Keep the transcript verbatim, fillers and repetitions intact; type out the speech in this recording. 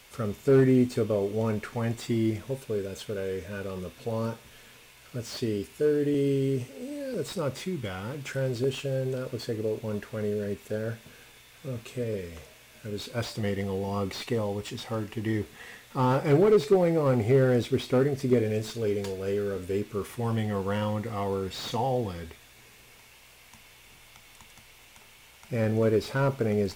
from thirty to about one twenty. Hopefully that's what I had on the plot. Let's see, thirty, yeah, that's not too bad. Transition, that looks like about one twenty right there. Okay, I was estimating a log scale, which is hard to do. Uh, and what is going on here is we're starting to get an insulating layer of vapor forming around our solid. And what is happening is